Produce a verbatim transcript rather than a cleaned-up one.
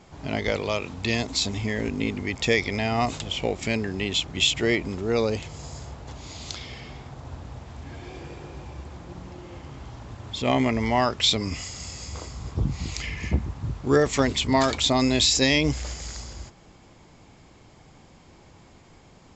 And I got a lot of dents in here that need to be taken out. This whole fender needs to be straightened, really. So I'm going to mark some reference marks on this thing.